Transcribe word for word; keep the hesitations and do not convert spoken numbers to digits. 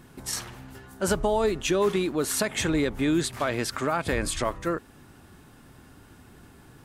As a boy, Jody was sexually abused by his karate instructor